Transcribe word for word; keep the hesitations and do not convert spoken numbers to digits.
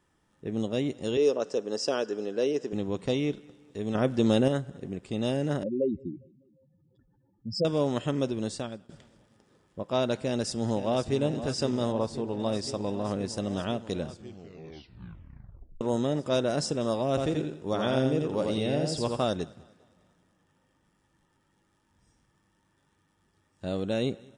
ابن غيرة بن سعد بن الليث بن بكير بن عبد مناه بن كنانة الليثي، نسبه محمد بن سعد، وقال كان اسمه غافلا فسماه رسول الله صلى الله عليه وسلم عاقلا. الرومان قال أسلم غافل وعامر وإياس وخالد، هؤلاء